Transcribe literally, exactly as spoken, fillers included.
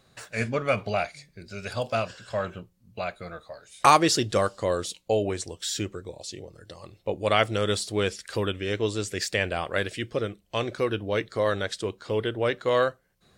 And what about black? Does it help out the cars with black owner cars? Obviously, dark cars always look super glossy when they're done. But what I've noticed with coated vehicles is they stand out, right? If you put an uncoated white car next to a coated white car,